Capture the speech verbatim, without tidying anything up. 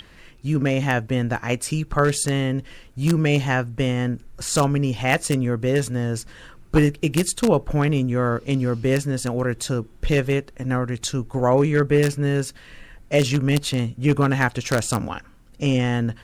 You may have been the I T person. You may have been so many hats in your business, but it, it gets to a point in your in your business, in order to pivot, in order to grow your business, as you mentioned, you're going to have to trust someone. And